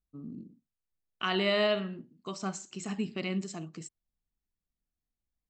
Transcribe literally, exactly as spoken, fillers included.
mm, a leer cosas quizás diferentes a los que